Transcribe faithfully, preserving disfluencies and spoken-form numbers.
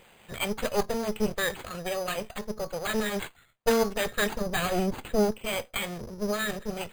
and to openly converse on real-life ethical dilemmas, build their personal values toolkit, and learn to make